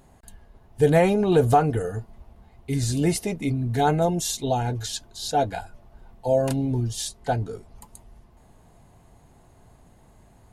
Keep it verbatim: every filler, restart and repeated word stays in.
The name Levanger is listed in Gunnar Slag's saga, Ormstungu.